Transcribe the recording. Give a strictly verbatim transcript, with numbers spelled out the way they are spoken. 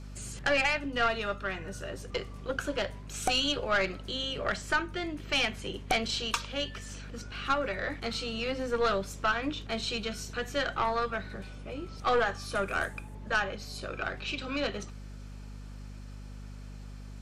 Okay, I have no idea what brand this is. It looks like a C or an E or something fancy. And she takes this powder and she uses a little sponge and she just puts it all over her face. Oh, that's so dark. That is so dark. She told me that this